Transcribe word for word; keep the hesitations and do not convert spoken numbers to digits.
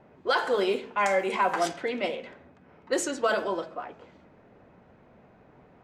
Luckily, I already have one pre-made. This is what it will look like.